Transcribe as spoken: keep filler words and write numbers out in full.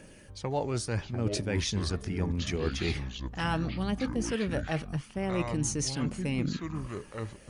So what was the motivations of the young Georgie? Um, well, I think there's sort of a, a fairly consistent theme.